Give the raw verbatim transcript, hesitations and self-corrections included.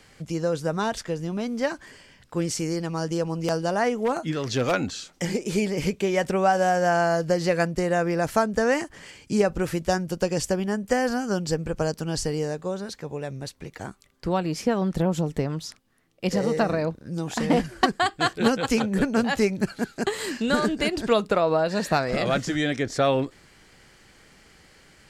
vint-i-dos de març, que és diumenge, coincidint amb el Dia Mundial de l'Aigua. I dels gegants. I que hi ha trobada de, de gegantera a Vilafant també, i aprofitant tota aquesta vinentesa, doncs hem preparat una sèrie de coses que volem explicar. Tu, Alicia, d'on treus el temps? Ets a tot arreu. Eh, no ho sé. No en tinc, no en tinc. No en tens, però el trobes, està bé. Abans hi havia aquest salt